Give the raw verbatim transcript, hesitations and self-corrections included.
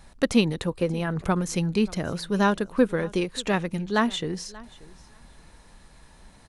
Bettina took in the unpromising details without a quiver of the extravagant lashes.